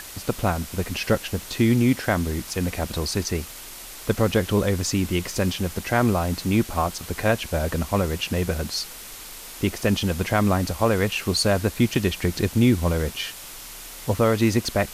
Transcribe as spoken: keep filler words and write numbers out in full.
is the plan for the construction of two new tram routes in the capital city. The project will oversee the extension of the tram line to new parts of the Kirchberg and Hollerich neighbourhoods. The extension of the tram line to Hollerich will serve the future district of New Hollerich. Authorities expect